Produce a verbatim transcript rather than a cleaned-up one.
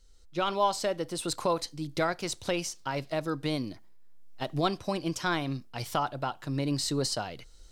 John Wall said that this was, quote, the darkest place I've ever been. At one point in time, I thought about committing suicide.